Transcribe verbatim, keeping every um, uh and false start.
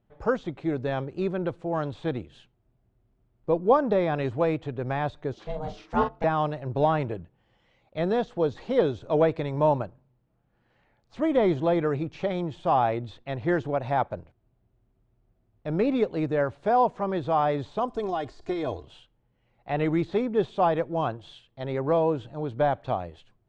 persecuted them even to foreign cities. But one day on his way to Damascus, he was struck down and blinded, and this was his awakening moment. Three days later, he changed sides, and here's what happened. Immediately there fell from his eyes something like scales, and he received his sight at once, and he arose and was baptized.